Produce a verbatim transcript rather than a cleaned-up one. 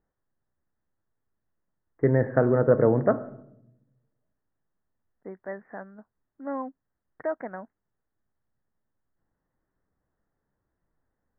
¿Tienes alguna otra pregunta? Estoy pensando. No, creo que no.